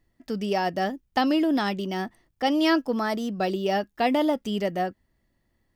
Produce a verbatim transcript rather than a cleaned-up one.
ತುದಿಯಾದ ತಮಿಳುನಾಡಿನ ಕನ್ಯಾಕುಮಾರಿ ಬಳಿಯ ಕಡಲ ತೀರದ